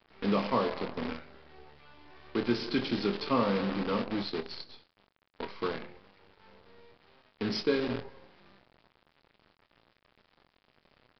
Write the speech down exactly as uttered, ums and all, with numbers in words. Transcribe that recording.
in the heart of the neck, where the stitches of time do not resist or fray. Instead,